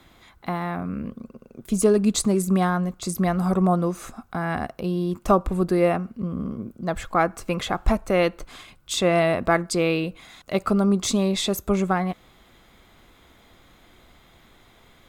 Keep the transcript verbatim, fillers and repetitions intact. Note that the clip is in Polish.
um, fizjologicznych zmian czy zmian hormonów e, i to powoduje m, na przykład większy apetyt czy bardziej ekonomiczniejsze spożywanie.